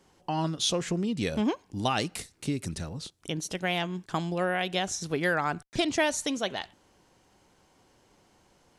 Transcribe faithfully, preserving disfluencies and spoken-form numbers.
on social media, mm-hmm. like, Kia can tell us. Instagram, Tumblr, I guess, is what you're on. Pinterest, things like that.